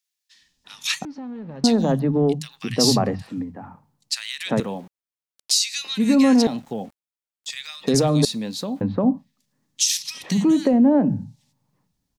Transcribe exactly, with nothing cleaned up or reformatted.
환상을 가지고, 가지고 있다고, 있다고 말했습니다. 자, 예를 들어 지금은 회개하지 않고 죄 가운데 살고 있으면서 죽을 때는